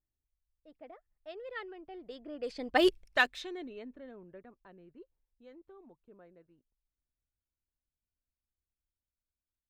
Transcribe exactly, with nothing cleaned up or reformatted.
ఇక్కడ ఎన్విరాన్మెంటల్ డిగ్రేడేషన్పై తక్షణ నియంత్రణ ఉండటం అనేది ఎంతో ముఖ్యమైనది.